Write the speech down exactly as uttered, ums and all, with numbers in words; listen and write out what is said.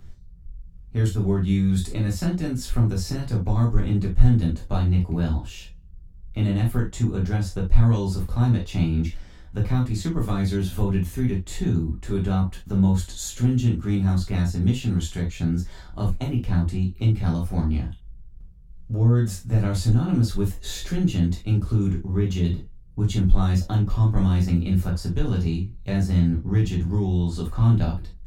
Here's the word used in a sentence from the Santa Barbara Independent by Nick Welsh. In an effort to address the perils of climate change, the county supervisors voted three to two to adopt the most stringent greenhouse gas emission restrictions of any county in California. Words that are synonymous with stringent include rigid, which implies uncompromising inflexibility, as in rigid rules of conduct,